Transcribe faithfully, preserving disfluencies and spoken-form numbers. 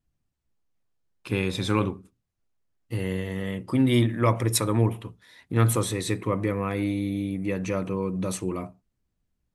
che sei solo tu. E quindi l'ho apprezzato molto. Io non so se, se tu abbia mai viaggiato da sola.